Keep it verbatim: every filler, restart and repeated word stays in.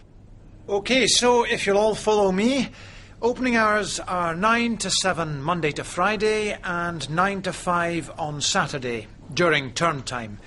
Okay, so if you'll all follow me, opening hours are nine to seven Monday to Friday and nine to five on Saturday during term time.